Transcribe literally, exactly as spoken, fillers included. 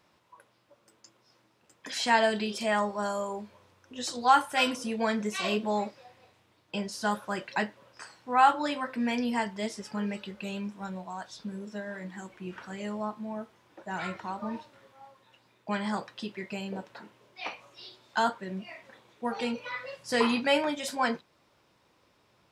shadow detail low, just a lot of things you want to disable and stuff. Like, I probably recommend you have this. It's going to make your game run a lot smoother and help you play a lot more without any problems. Going to help keep your game up to, up and working. So you mainly just want